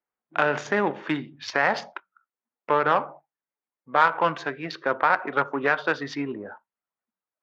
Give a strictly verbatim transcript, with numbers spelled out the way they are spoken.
El seu fill Cest, però, va aconseguir escapar i refugiar-se a Sicília.